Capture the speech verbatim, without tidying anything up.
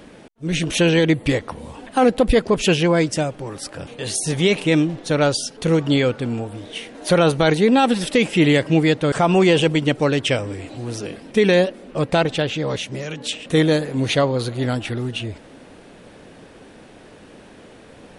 Myśmy przeżyli piekło, ale to piekło przeżyła i cała Polska. Z wiekiem coraz trudniej o tym mówić. Coraz bardziej, nawet w tej chwili, jak mówię, to hamuję, żeby nie poleciały łzy. Tyle otarcia się o śmierć, tyle musiało zginąć ludzi.